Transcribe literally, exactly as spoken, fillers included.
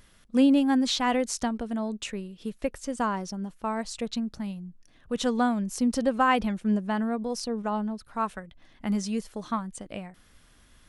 Leaning on the shattered stump of an old tree, he fixed his eyes on the far-stretching plain, which alone seemed to divide him from the venerable Sir Ronald Crawford and his youthful haunts at Ayr.